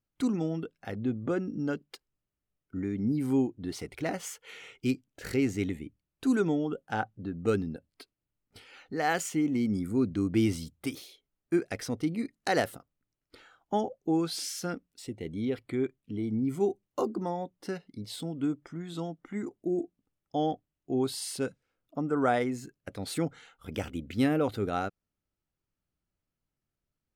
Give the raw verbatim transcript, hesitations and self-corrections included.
tout le monde a de bonnes notes. Le niveau de cette classe est très élevé. Tout le monde a de bonnes notes. Là, c'est les niveaux d'obésité. E accent aigu à la fin. En hausse, c'est-à-dire que les niveaux augmentent. Ils sont de plus en plus hauts. En hausse. On the rise. Attention, regardez bien l'orthographe.